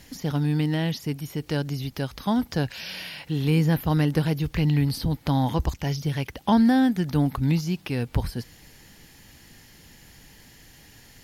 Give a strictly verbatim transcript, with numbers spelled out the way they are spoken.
C'est Remue-Ménage, c'est dix-sept heures, dix-huit heures trente. Les informels de Radio Pleine Lune sont en reportage direct en Inde, donc musique pour ce